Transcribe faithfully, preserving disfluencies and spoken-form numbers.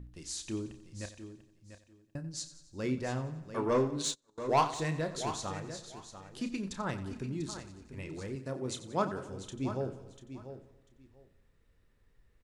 They stood, hands, lay down, arose, walked and exercised, keeping time with the music in a way that was wonderful to behold.